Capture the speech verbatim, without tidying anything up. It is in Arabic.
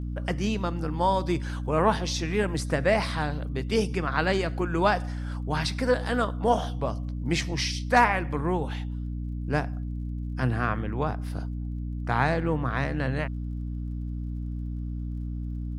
قديمة من الماضي والروح الشريرة مستباحة بتهجم عليا كل وقت، وعشان كده أنا محبط مش مشتعل بالروح. لا، أنا هعمل وقفة. تعالوا معانا نعمل